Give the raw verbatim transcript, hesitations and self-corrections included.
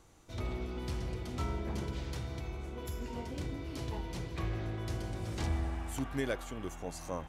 Soutenez l'action de France Rhin.